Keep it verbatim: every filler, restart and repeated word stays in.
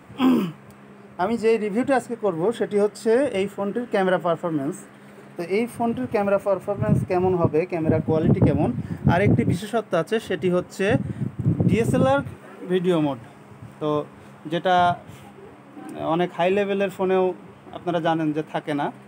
আমি যে রিভিউটা আজকে করব সেটি হচ্ছে এই ফোনটির ক্যামেরা পারফরমেন্স। তো এই ফোনটির ক্যামেরা পারফরমেন্স কেমন হবে, ক্যামেরা কোয়ালিটি কেমন, আর একটি বিশেষত্ব আছে সেটি হচ্ছে ডিএসএলআর ভিডিও মোড। তো যেটা অনেক হাই লেভেলের ফোনেও আপনারা জানেন যে থাকে না।